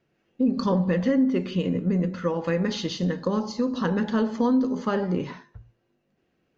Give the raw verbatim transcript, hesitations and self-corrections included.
Inkompetenti kien min ipprova jmexxi xi negozju bħal Metal Fond u fallih.